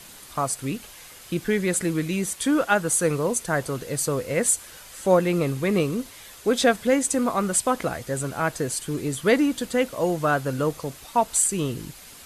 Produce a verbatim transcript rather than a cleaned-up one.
past week. He previously released two other singles titled S O S, Falling and Winning, which have placed him on the spotlight as an artist who is ready to take over the local pop scene.